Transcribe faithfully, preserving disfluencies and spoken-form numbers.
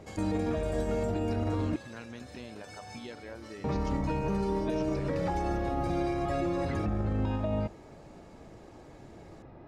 enterrado originalmente en la capilla real de su, de su templo.